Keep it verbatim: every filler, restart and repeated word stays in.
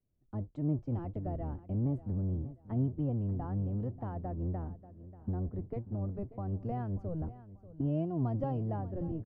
ಅಚ್ಚುಮೆಚ್ಚಿನ ಆಟಗಾರ M S Dhoni I P L ನಿಂದ ನಿವೃತ್ತ ಆದಾಗಿಂದ ನಂಗೆ ಕ್ರಿಕೆಟ್ ನೋಡಬೇಕು ಅಂತಲೇ ಅನ್ಸೋಲ್ಲ. ಏನು ಮಜಾ ಇಲ್ಲ ಅದರಲ್ಲಿ.